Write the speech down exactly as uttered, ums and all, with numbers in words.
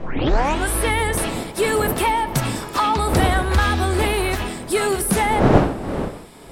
Promises you have kept, all of them I believe you've said.